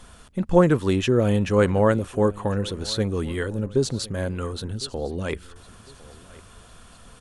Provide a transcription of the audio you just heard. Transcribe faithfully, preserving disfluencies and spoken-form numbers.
In point of leisure, I enjoy more in the four corners of a single year than a businessman knows in his whole life.